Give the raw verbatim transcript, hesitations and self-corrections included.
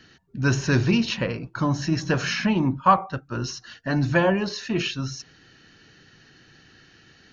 The ceviche consists of shrimp, octopus, and various fishes.